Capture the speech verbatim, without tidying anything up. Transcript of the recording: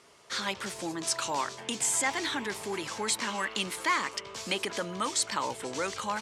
high-performance car. It's seven hundred forty horsepower. In fact, make it the most powerful road car